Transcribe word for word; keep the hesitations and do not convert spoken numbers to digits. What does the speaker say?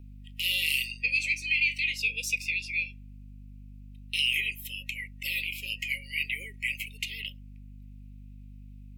And it was WrestleMania thirty, so it was six years ago. Oh, he didn't fall apart then. He fell apart when Randy Orton beat him for the title.